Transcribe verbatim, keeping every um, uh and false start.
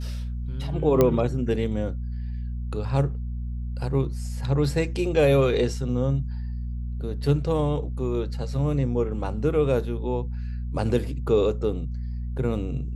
참고로 음, 말씀드리면 그 하루 하루 하루 세 끼인가요에서는 그 전통 그 차성원이 뭐를 만들어 가지고 만들 그 어떤 그런